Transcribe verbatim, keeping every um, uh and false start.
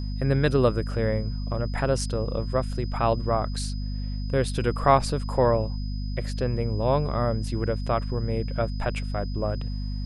In the middle of the clearing, on a pedestal of roughly piled rocks, there stood a cross of coral, extending long arms you would have thought were made of petrified blood.